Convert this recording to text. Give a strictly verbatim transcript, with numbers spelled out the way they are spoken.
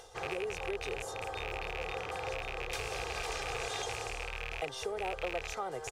raise bridges, and short out electronics